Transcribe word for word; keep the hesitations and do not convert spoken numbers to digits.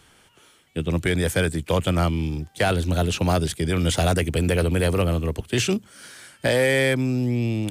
για τον οποίο ενδιαφέρεται η Tottenham και άλλες μεγάλες ομάδες και δίνουν σαράντα και πενήντα εκατομμύρια ευρώ για να τον αποκτήσουν. Ε,